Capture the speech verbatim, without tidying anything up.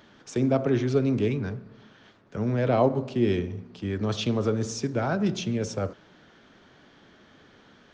sem dar prejuízo a ninguém, né? Então era algo que, que nós tínhamos a necessidade e tinha essa